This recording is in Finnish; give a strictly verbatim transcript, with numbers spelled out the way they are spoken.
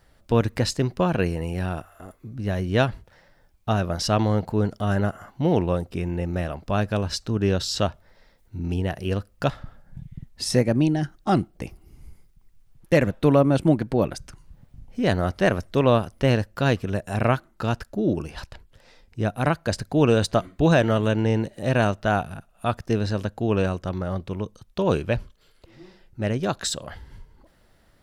podcastin pariin ja, ja, ja aivan samoin kuin aina muulloinkin, niin meillä on paikalla studiossa minä Ilkka sekä minä Antti. Tervetuloa myös munkin puolesta. Hienoa, tervetuloa teille kaikille rakkaat kuulijat. Ja rakkaista kuulijoista puheen ollen, niin eräältä aktiiviselta kuulijaltamme on tullut toive meidän jaksoon.